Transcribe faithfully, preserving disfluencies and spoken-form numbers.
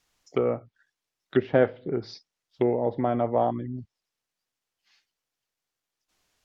Geschäft ist, so aus meiner Wahrnehmung.